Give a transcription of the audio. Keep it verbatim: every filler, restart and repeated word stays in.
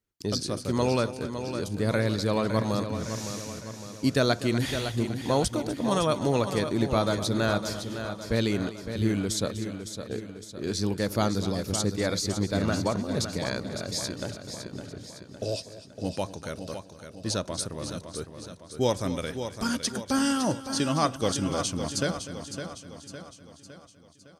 Kyllä mä luulen, että jos nyt ihan rehellisiä ollaan, niin varmaan itselläkin, niin mä uskon, että monella muullakin, että ylipäätään kun sä näet pelin hyllyssä ja se lukee Fantasy Life, jos ei tiedä siitä mitään, mä en varmaan edes kääntäisi sitä. Oh, on pakko kertoa. Lisää Panzerwaffe. War Thunderi. Siinä on Hardcore Simulation matseja.